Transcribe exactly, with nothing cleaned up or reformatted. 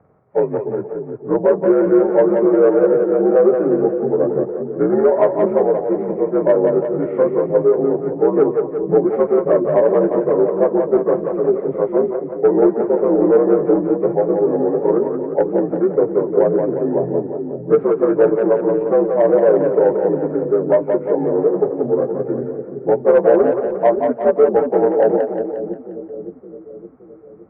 রোববারে অঞ্চলে সেমিনারে তিনি বক্তব্য রাখেন। বিভিন্ন আত্মসমর্থন সূচকে বাংলাদেশ বিশ্বাসভাবে উন্নতি করলেও ভবিষ্যতে তার ধারাবাহিকতা রক্ষা করতে প্রাতিষ্ঠানিক সুশাসন ও নৈতিকতার উন্নয়নের জন্য হবে বলে মনে করেন অর্থনীতিবিদ ডক্টর ওয়াহিদুদ্দিন মাহমুদ। বেসরকারি গবেষণা প্রতিষ্ঠান সালেম আয়োজিত অর্থনীতিবিদদের বার্ষিক সম্মেলনে বক্তব্য রাখেন তিনি। বক্তারা বলেন, আর্থিক খাতের বর্তমান অবস্থা